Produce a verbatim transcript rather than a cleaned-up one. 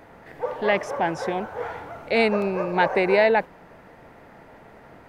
La expansión en materia de la